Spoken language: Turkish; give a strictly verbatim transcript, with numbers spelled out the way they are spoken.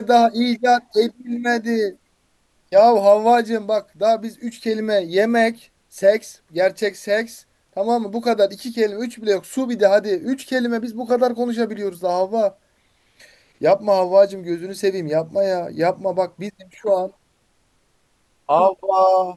daha icat edilmedi. Ya Havvacığım bak daha biz üç kelime yemek, seks, gerçek seks. Tamam mı? Bu kadar iki kelime, üç bile yok. Su bir de hadi. Üç kelime biz bu kadar konuşabiliyoruz da Havva. Yapma Havvacığım gözünü seveyim yapma ya. Yapma bak bizim şu an. Havva.